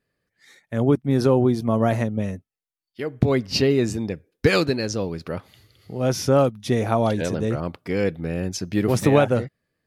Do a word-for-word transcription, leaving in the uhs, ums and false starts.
And with me, as always, my right-hand man. Your boy Jay is in the building, as always, bro. What's up, Jay? How are you Chilling, today? Bro. I'm good, man. It's a beautiful What's day the weather?